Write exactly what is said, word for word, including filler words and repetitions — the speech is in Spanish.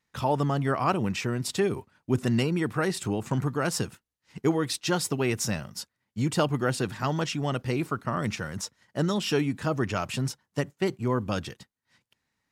Call them on your auto insurance too with the Name Your Price tool from Progressive. It works just the way it sounds. You tell Progressive how much you want to pay for car insurance, and they'll show you coverage options that fit your budget.